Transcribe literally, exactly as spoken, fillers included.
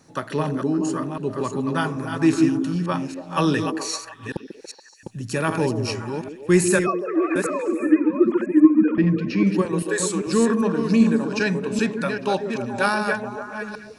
clamorosa dopo la condanna definitiva all'ex. Dichiara Poggio, questa è venticinque lo stesso giorno del millenovecentosettantotto in Italia